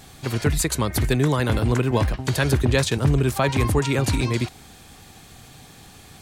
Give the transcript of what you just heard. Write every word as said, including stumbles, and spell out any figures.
For thirty-six months with a new line on Unlimited Welcome. In times of congestion, unlimited five G and four G L T E may be